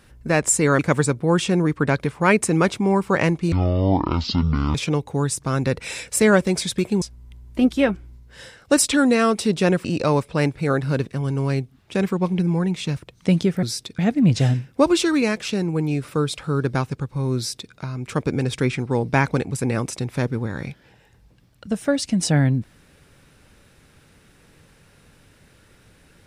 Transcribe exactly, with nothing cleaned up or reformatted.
That Sarah covers abortion, reproductive rights, and much more for N P R national correspondent. Sarah, thanks for speaking. Thank you. Let's turn now to Jennifer E O of Planned Parenthood of Illinois. Jennifer, welcome to the Morning Shift. Thank you for having me, Jen. What was your reaction when you first heard about the proposed um, Trump administration rule back when it was announced in February? The first concern